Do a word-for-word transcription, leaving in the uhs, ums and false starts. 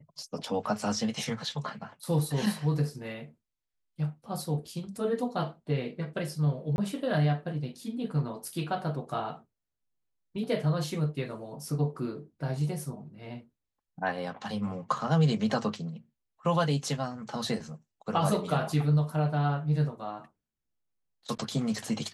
ちょっと腸活始めてみましょうかな。そうそう、そうですね。やっぱそう、筋トレとかって、やっぱりその、面白いのはやっぱりね、筋肉のつき方とか、見て楽しむっていうのもすごく大事ですもんね。はい、やっぱりもう鏡で見たときに、風呂場で一番楽しいです。風呂あ、そっか、場で見るの。自分の体見るのが、ちょっと筋肉ついてき